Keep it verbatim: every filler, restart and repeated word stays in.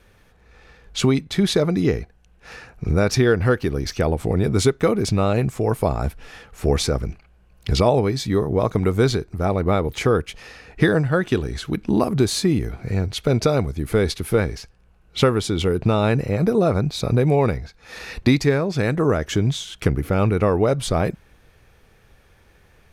Suite two seventy-eight. That's here in Hercules, California. The zip code is nine four five four seven. As always, you're welcome to visit Valley Bible Church here in Hercules. We'd love to see you and spend time with you face-to-face. Services are at nine and eleven Sunday mornings. Details and directions can be found at our website,